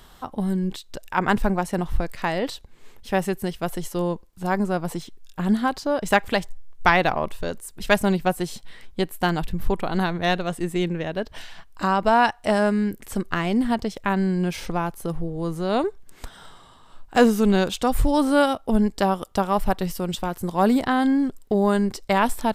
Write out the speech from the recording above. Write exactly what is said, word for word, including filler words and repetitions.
Und am Anfang war es ja noch voll kalt. Ich weiß jetzt nicht, was ich so sagen soll, was ich anhatte. Ich sag vielleicht beide Outfits. Ich weiß noch nicht, was ich jetzt dann auf dem Foto anhaben werde, was ihr sehen werdet. Aber ähm, zum einen hatte ich an eine schwarze Hose, also so eine Stoffhose, und da, darauf hatte ich so einen schwarzen Rolli an. Und erst hatte